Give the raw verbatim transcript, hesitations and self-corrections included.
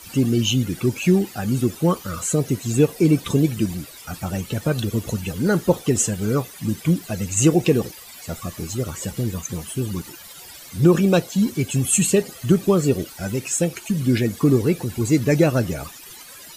T Meiji de Tokyo a mis au point un synthétiseur électronique de goût, appareil capable de reproduire n'importe quelle saveur, le tout avec zéro calorie. Ça fera plaisir à certaines influenceuses beauté. Norimaki est une sucette deux point zéro avec cinq tubes de gel coloré composés d'agar-agar.